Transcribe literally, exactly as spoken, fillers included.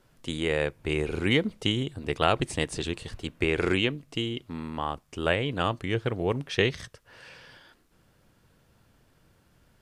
Die äh, berühmte, und ich glaube jetzt nicht, es ist wirklich die berühmte Madeleine Bücherwurm-Geschichte.